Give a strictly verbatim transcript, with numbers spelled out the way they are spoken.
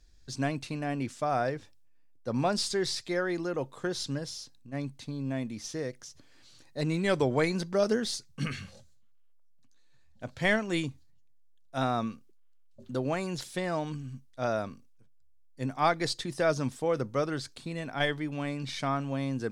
was nineteen ninety-five. The Munsters' Scary Little Christmas, nineteen ninety-six. And you know the Wayans brothers? Apparently, um, the Wayans film, um, in August two thousand four, the brothers Keenan Ivory Wayans, Shawn Wayans, and